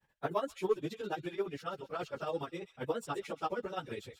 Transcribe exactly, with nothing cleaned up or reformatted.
Advance શોધ digital લાઇબ્રેરીઓ નિષ્ણાત વપરાશકર્તાઓ માટે એડવાન્સ કાર્યક્ષમતા પણ પ્રદાન કરે છે.